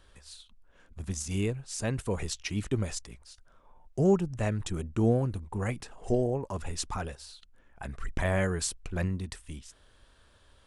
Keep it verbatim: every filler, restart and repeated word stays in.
The vizier sent for his chief domestics, ordered them to adorn the great hall of his palace, and prepare a splendid feast.